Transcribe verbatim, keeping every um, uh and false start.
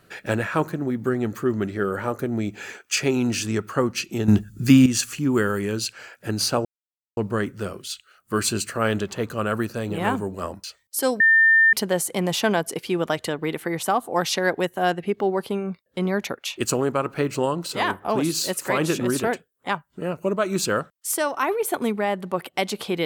And how can we bring improvement here? Or how can we change the approach in these few areas and celebrate those versus trying to take on everything and yeah. overwhelm? So to this in the show notes if you would like to read it for yourself or share it with uh, the people working in your church. It's only about a page long, so yeah. oh, please it's, it's find it and read short. it. Yeah. Yeah. What about you, Sarah? So I recently read the book Educated